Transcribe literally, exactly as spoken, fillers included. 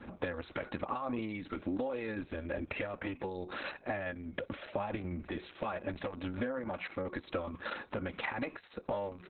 their respective armies, with lawyers and, and P R people, and fighting this fight. And so it's very much focused on the mechanics of